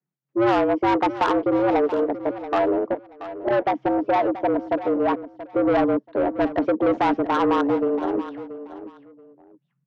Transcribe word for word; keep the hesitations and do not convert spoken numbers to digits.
Joo, ja se on tässä ainakin mielenkiintoista, että voi niinku löytää semmoisia itselle sopivia hyviä juttuja, jotka sitten lisää sitä omaa hyvinvointia.